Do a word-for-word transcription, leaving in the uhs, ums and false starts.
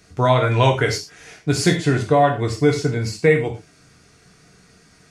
Broad and Locust. The Sixers guard was listed in stable